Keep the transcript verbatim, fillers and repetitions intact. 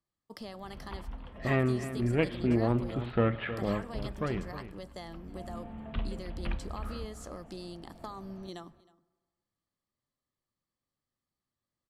Okay, I want to kind of and you actually want to search for how do I get them to interact with them without either being too obvious or being a thumb, you know?